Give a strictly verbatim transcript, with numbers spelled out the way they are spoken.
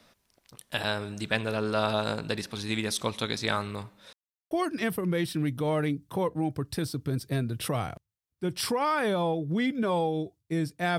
Eh, dipende dal, dai dispositivi di ascolto che si hanno. Important information regarding courtroom participants and the trial. The trial, we know, is after